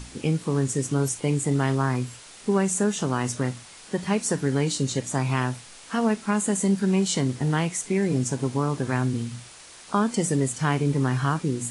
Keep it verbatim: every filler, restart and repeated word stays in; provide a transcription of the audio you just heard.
It influences most things in my life: who I socialize with, the types of relationships I have, how I process information, and my experience of the world around me. Autism is tied into my hobbies,